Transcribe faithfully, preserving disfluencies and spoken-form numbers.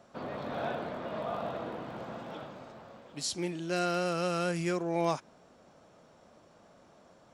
بسم الله الرحمن